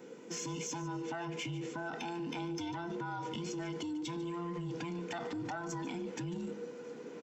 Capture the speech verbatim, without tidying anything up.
C seven five three four and ended on off is like in January twenty thousand three.